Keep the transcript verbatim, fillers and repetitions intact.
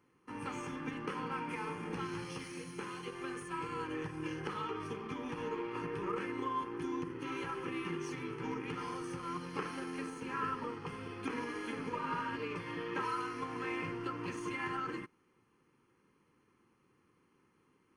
Fa subito la capacità di pensare al futuro, vorremmo tutti aprirci il curioso, perché siamo tutti uguali dal momento che si è